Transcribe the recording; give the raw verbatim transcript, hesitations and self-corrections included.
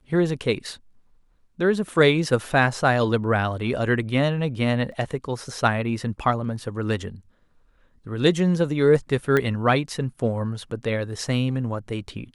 Here is a case. There is a phrase of facile liberality uttered again and again in ethical societies and parliaments of religion. The religions of the earth differ in rites and forms, but they are the same in what they teach.